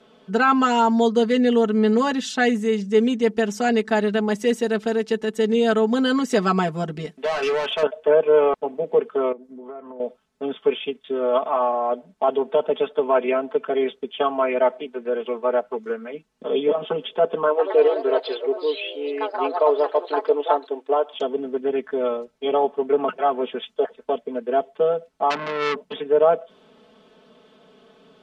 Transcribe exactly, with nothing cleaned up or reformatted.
Drama moldovenilor minori, șaizeci de mii de persoane care rămăseseră fără cetățenie română, nu se va mai vorbi. Da, eu așa sper. Mă bucur că guvernul în sfârșit a adoptat această variantă care este cea mai rapidă de rezolvare a problemei. Eu am solicitat în mai multe rânduri acest lucru și din cauza faptului că nu s-a întâmplat și având în vedere că era o problemă gravă și o situație foarte nedreaptă, am considerat